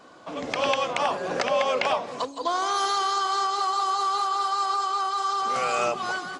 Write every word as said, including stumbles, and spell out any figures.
الله